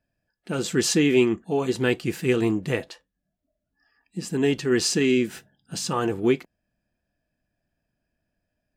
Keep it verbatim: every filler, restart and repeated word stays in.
Does receiving always make you feel in debt? Is the need to receive a sign of weakness?